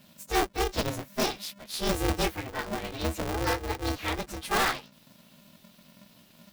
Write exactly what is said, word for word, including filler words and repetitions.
Still think it is a fish, but she is indifferent about what it is and will not let me have it to try.